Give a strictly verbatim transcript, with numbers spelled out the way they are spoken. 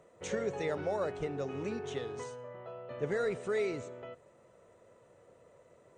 truth, they are more akin to leeches. The very phrase,